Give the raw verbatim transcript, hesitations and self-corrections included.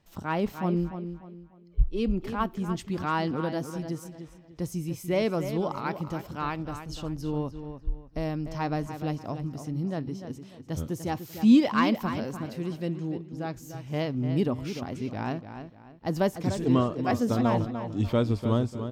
frei von, von eben gerade diesen Spiralen oder dass sie das, dass sie sich selber so arg hinterfragen, dass das schon so ähm, teilweise vielleicht auch ein bisschen hinderlich ist. Dass das ja viel einfacher ist, natürlich, wenn du sagst, hä, mir doch scheißegal. Also weißt du, immer, weißt, was ich meine? Ich weiß, was du meinst.